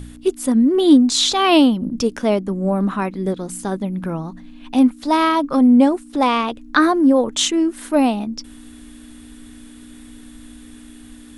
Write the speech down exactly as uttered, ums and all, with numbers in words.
"It's a mean shame," declared the warm-hearted little Southern girl. "And flag or no flag, I'm your true friend."